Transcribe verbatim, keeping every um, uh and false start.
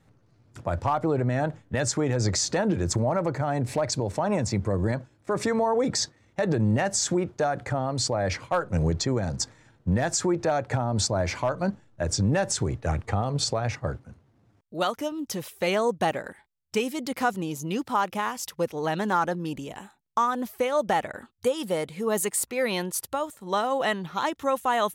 By popular demand, NetSuite has extended its one-of-a-kind flexible financing program for a few more weeks. Head to netsuite.com slash Hartman with two N's. netsuite.com slash Hartman. That's netsuite.com slash Hartman. Welcome to Fail Better, David Duchovny's new podcast with Lemonada Media. On Fail Better, David, who has experienced both low and high-profile